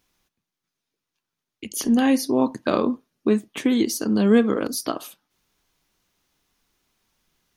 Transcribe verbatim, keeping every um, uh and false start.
It's a nice walk though, with trees and a river and stuff.